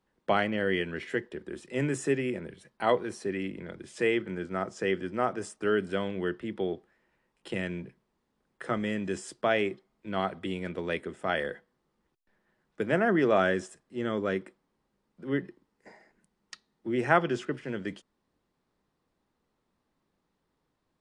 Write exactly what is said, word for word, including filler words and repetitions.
binary and restrictive. There's in the city and there's out the city. You know, there's saved and there's not saved. There's not this third zone where people can come in despite not being in the lake of fire. But then I realized, you know, like we we have a description of the